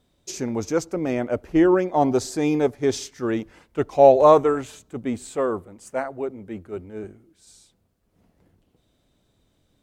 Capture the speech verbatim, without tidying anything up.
was just a man appearing on the scene of history to call others to be servants. That wouldn't be good news.